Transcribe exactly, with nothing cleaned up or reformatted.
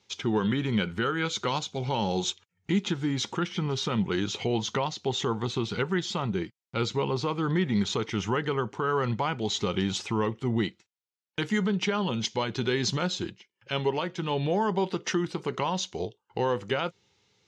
who are meeting at various gospel halls. Each of these Christian assemblies holds gospel services every Sunday, as well as other meetings such as regular prayer and Bible studies throughout the week. If you've been challenged by today's message and would like to know more about the truth of the gospel, or have gathered